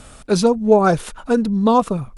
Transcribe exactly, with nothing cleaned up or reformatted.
as a wife and mother.